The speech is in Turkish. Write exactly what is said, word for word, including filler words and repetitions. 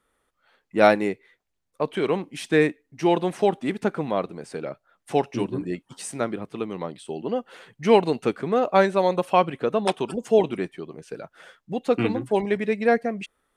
Yani atıyorum işte Jordan Ford diye bir takım vardı mesela. Ford Hı Jordan hı. diye. İkisinden biri hatırlamıyorum hangisi olduğunu. Jordan takımı aynı zamanda fabrikada motorunu Ford üretiyordu mesela. Bu Hı takımın hı. Formula bire girerken bir